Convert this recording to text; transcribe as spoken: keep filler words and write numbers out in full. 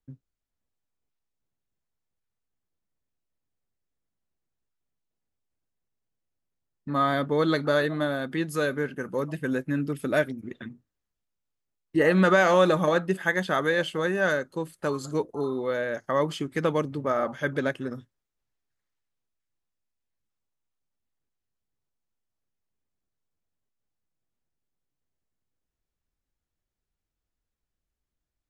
ما بقول لك بقى، يا اما بيتزا يا برجر، بودي في الاتنين دول في الاغلب يعني. يا اما بقى اه لو هودي في حاجه شعبيه شويه، كفته وسجق وحواوشي وكده، برضو ب- بحب الاكل ده.